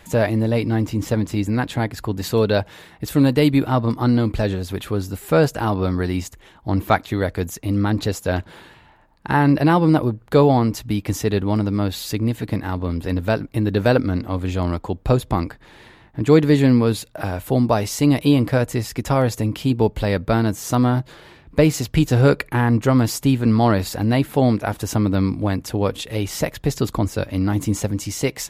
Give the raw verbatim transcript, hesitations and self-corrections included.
in the late nineteen seventies, and that track is called Disorder. It's from the debut album Unknown Pleasures, which was the first album released on Factory Records in Manchester, and an album that would go on to be considered one of the most significant albums in, devel- in the development of a genre called post-punk. And Joy Division was uh, formed by singer Ian Curtis, guitarist and keyboard player Bernard Summer, bassist Peter Hook and drummer Stephen Morris, and they formed after some of them went to watch a Sex Pistols concert in nineteen seventy-six.